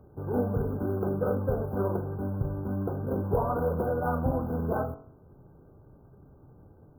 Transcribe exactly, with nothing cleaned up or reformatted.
nel cuore della musica.